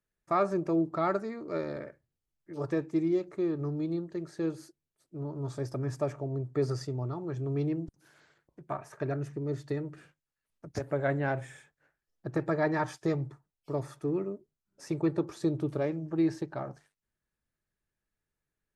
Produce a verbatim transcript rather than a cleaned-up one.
Faz então o cardio, eh, eu até te diria que no mínimo tem que ser, não, não sei se também se estás com muito peso acima ou não, mas no mínimo, epá, se calhar nos primeiros tempos, até para ganhares, até para ganhares tempo para o futuro, cinquenta por cento do treino deveria ser cardio.